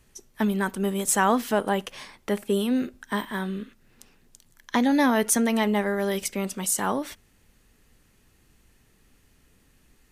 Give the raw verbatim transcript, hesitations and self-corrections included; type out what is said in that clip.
I mean, not the movie itself, but like the theme. Uh, um, I don't know. It's something I've never really experienced myself.